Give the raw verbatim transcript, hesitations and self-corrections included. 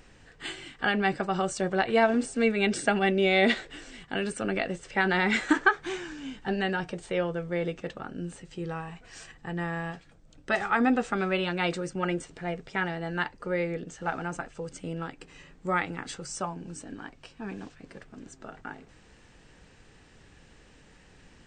And I'd make up a whole story, be like, yeah, I'm just moving into somewhere new and I just want to get this piano. And then I could see all the really good ones, if you like. And uh, but I remember from a really young age always wanting to play the piano, and then that grew into, like, when I was like fourteen, like writing actual songs, and like, I mean, not very good ones, but like